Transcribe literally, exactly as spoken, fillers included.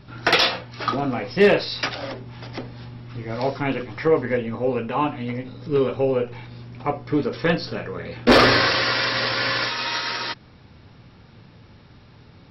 One like this, you got all kinds of control because you can hold it down and you can literally hold it up to the fence that way.